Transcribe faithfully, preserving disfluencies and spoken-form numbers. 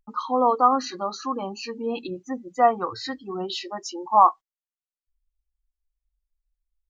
透露当时的苏联士兵以自己占有尸体为食的情况。